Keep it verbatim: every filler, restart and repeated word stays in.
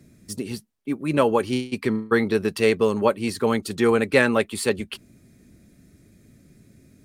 his, we know what he can bring to the table and what he's going to do. And again, like you said, you can't